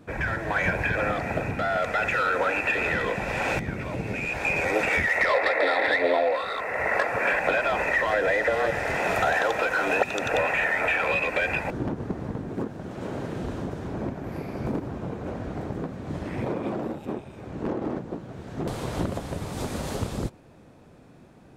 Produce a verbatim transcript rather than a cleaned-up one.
Turn my antenna uh, better line to you. If only you but nothing more. Let us try later. I hope the conditions will change a little bit.